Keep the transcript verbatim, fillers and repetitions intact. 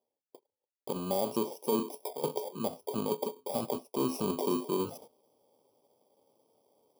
The magistrate's court must commit confiscation cases.